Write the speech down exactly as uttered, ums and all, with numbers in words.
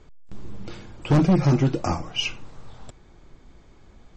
twenty hundred hours.